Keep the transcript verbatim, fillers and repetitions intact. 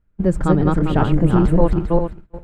This comment from Sean because he's forty-four.